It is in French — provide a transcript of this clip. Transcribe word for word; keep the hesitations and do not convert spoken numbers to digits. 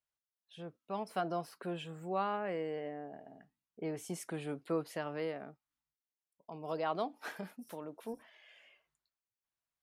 Je pense, enfin dans ce que je vois et heu et aussi ce que je peux observer, heu, en me regardant pour le coup.